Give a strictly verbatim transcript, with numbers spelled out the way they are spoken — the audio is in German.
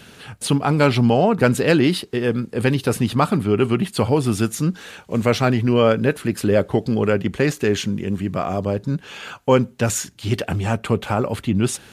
Zum Engagement, ganz ehrlich, wenn ich das nicht machen würde, würde ich zu Hause sitzen und wahrscheinlich nur Netflix leer gucken oder die Playstation irgendwie bearbeiten. Und das geht einem ja total auf die Nüsse.